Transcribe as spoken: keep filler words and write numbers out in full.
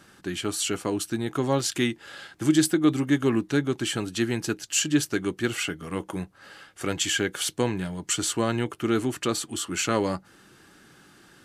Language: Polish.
tej siostrze Faustynie Kowalskiej dwudziestego drugiego lutego tysiąc dziewięćset trzydziestego pierwszego roku. Franciszek wspomniał o przesłaniu, które wówczas usłyszała.